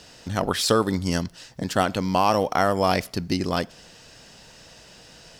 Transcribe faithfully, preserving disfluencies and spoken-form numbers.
and how we're serving him and trying to model our life to be like